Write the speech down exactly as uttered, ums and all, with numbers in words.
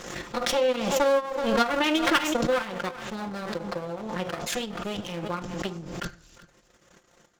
Okay, so you got how many cards to go? I got four more to go. I got three green and one pink.